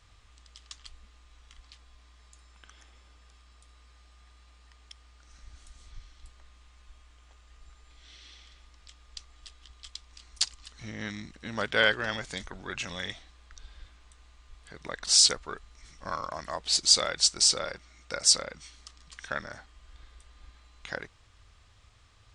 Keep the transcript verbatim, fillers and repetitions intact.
And in my diagram, I think originally had like separate or on opposite sides, this side, that side, kind of kind of